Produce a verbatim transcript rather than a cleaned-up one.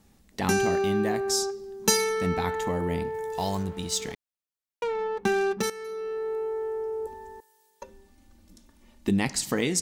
down to our index, then back to our ring, all on the B string. The next phrase